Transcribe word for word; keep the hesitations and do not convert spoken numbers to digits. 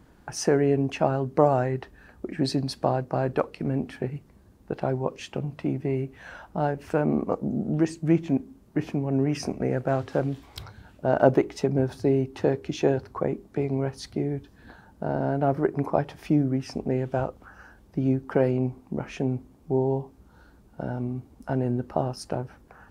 Syrian Child Bride, which was inspired by a documentary that I watched on T V. I've um, written, written one recently about um, a victim of the Turkish earthquake being rescued. Uh, and I've written quite a few recently about the Ukraine-Russian war. Um, and in the past I've